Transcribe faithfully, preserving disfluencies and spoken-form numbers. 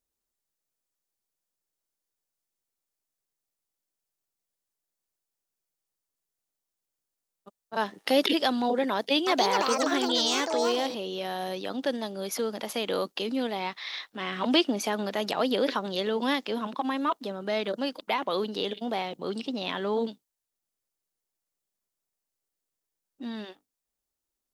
À, cái thuyết âm mưu đó nổi tiếng á Nổi tiếng hả bà, tui bạn? cũng Mình hay cũng chưa nghe nghe á. tôi Tui á. á thì, ờ, vẫn tin là người xưa người ta xây được, kiểu như là, mà hổng biết làm sao người ta giỏi dữ thần vậy luôn á, kiểu, hổng có máy móc gì mà bê được mấy cái cục đá bự như vậy luôn á bà, bự như cái nhà luôn. Ừm.